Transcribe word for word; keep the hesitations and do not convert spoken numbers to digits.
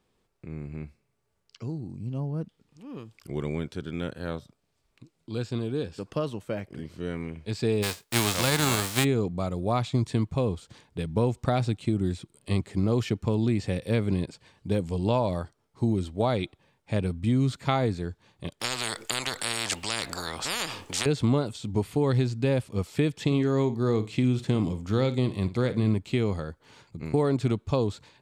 Mm-hmm. Oh, you know what? Mm. Would have went to the nut house. Listen to this. The Puzzle Factory. You feel me? It says, it was later revealed by the Washington Post that both prosecutors and Kenosha police had evidence that Villar, who is white, had abused Kaiser and other underage black girls. Just months before his death, a fifteen-year-old girl accused him of drugging and threatening to kill her. According mm. to the Post,